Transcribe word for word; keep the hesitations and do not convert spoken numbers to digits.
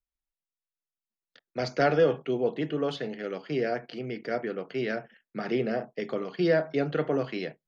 Más tarde obtuvo títulos en geología, química, biología marina, ecología y antropología.